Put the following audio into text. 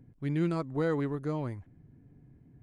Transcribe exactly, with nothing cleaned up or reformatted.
We knew not where we were going.